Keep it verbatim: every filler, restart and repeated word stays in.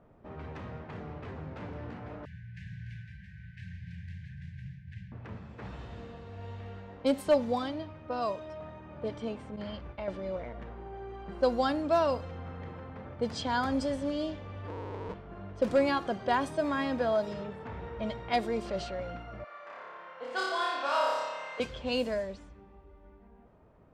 It's the one boat that takes me everywhere. It's the one boat that challenges me to bring out the best of my abilities in every fishery. It's the one boat that caters